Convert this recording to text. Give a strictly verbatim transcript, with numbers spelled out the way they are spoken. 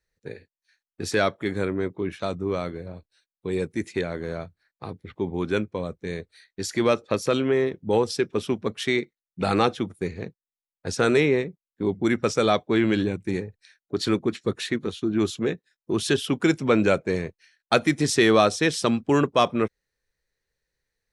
हैं। जैसे आपके घर में कोई साधु आ गया, कोई अतिथि आ गया, आप उसको भोजन पवाते हैं। इसके बाद फसल में बहुत से पशु पक्षी दाना चुगते हैं। ऐसा नहीं है कि वो पूरी फसल आपको ही मिल जाती है, कुछ न कुछ पक्षी पशु जो उसमें, तो उससे सुकृत बन जाते हैं। अतिथि सेवा से संपूर्ण पाप नष्ट